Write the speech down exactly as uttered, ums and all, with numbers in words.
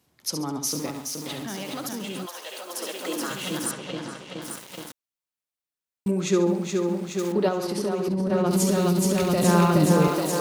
co má na sobě. No, jak moc můžeš moc ty máš na sobě? Můžu, můžu, můžu. Události jsou relace, která